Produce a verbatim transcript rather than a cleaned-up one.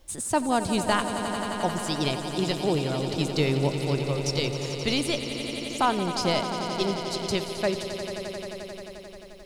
Someone who's that, obviously, you know, he's a four-year-old, he's doing what four-year-olds do. But is it fun to, in, to photo